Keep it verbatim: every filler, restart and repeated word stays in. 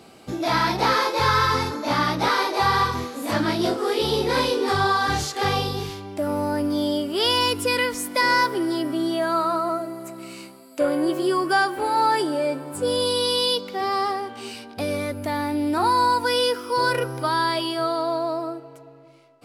Да-да-да, да-да-да, за моей куриной ножкой. То не ветер в ставни бьет, то не вьюга воет дико. Это новый хор поет.